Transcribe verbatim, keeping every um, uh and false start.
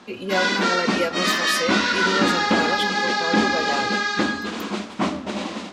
Hi ha una galeria més recent i dues entrades amb portal dovellat.